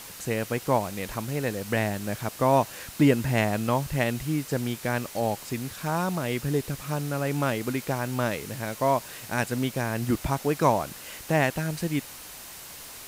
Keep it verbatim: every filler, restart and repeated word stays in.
เซฟไว้ก่อนเนี่ยทำให้หลายๆแบรนด์นะครับก็เปลี่ยนแผนเนาะแทนที่จะมีการออกสินค้าใหม่ผลิตภัณฑ์อะไรใหม่บริการใหม่นะฮะก็อาจจะมีการหยุดพักไว้ก่อนแต่ตามสถิติ